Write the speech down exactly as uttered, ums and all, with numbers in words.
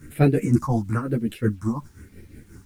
fan de In Cold Blood de Richard Brooke.